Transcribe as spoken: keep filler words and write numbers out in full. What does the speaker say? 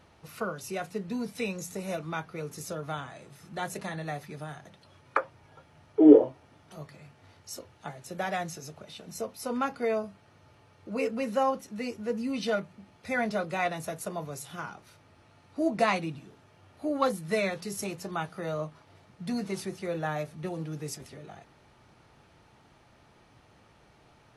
first. You have to do things to help mackerel to survive. That's the kind of life you've had. Yeah. Okay. So, all right. So that answers the question. So, so mackerel, with, without the, the usual parental guidance that some of us have, who guided you? Who was there to say to mackerel, do this with your life, don't do this with your life?